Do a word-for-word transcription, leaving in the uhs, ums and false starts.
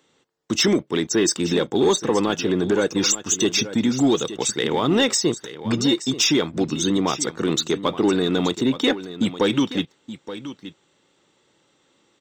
Почему полицейские для полуострова начали набирать лишь спустя четыре года после его аннексии, где и чем будут заниматься крымские патрульные на материке, и пойдут ли